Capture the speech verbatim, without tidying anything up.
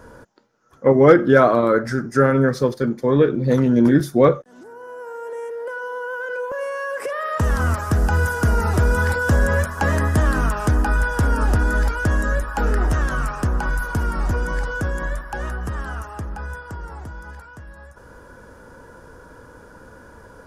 Oh, what? Yeah, uh, dr drowning ourselves in the toilet and hanging a noose, what?